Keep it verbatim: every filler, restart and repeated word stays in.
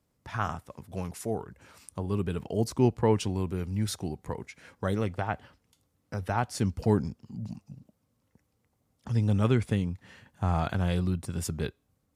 path of going forward. A little bit of old school approach, a little bit of new school approach, right? Like that, uh, that's important. I think another thing, uh, and I allude to this a bit